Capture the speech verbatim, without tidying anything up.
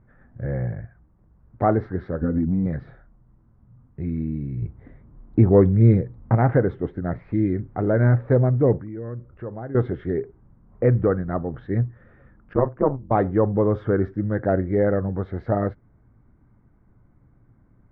ε, πάλι στις ακαδημίες οι, οι γονείς, ανάφερες το στην αρχή, αλλά είναι ένα θέμα το οποίο και ο Μάριος έχει έντονη άποψη, και όποιον παλιό ποδοσφαιριστή με καριέρα όπως εσάς